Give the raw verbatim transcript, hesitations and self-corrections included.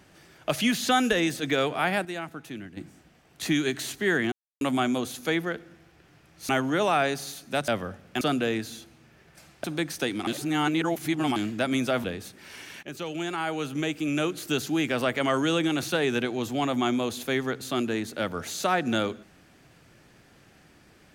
A few Sundays ago, I had the opportunity to experience one of my most favorite, and I realized that's ever, and Sundays, that's a big statement. That means I've days. And so when I was making notes this week, I was like, am I really gonna say that it was one of my most favorite Sundays ever? Side note,